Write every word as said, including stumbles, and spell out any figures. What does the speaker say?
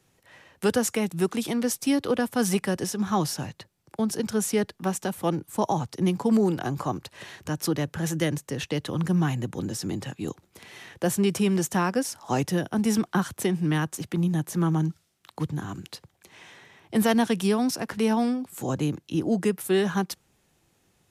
Wird das Geld wirklich investiert oder versickert es im Haushalt? Uns interessiert, was davon vor Ort in den Kommunen ankommt. Dazu der Präsident des Städte- und Gemeindebundes im Interview. Das sind die Themen des Tages, heute an diesem achtzehnten März. Ich bin Nina Zimmermann. Guten Abend. In seiner Regierungserklärung vor dem E U-Gipfel hat